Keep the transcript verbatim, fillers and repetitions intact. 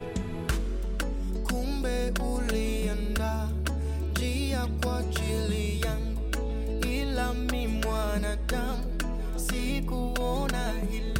Kumbe ulianda njia kwa ajili yangu, ila mimi mwanadamu sikuona hilo.